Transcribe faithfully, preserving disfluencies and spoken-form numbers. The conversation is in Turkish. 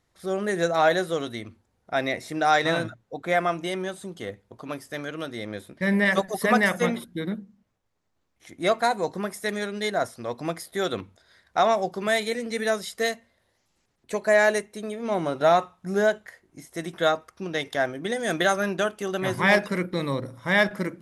zorunda değil. Biraz aile zoru diyeyim. Hani şimdi ailene Ha. okuyamam diyemiyorsun ki. Okumak istemiyorum da diyemiyorsun. Sen ne Çok sen okumak ne yapmak istemiyorum. istiyordun? Yok abi, okumak istemiyorum değil aslında. Okumak istiyordum. Ama okumaya gelince biraz işte çok hayal ettiğin gibi mi olmadı? Rahatlık, istedik rahatlık mı denk gelmiyor? Bilemiyorum. Biraz hani dört yılda Ya mezun hayal olacak. kırıklığına uğra hayal kırıklığına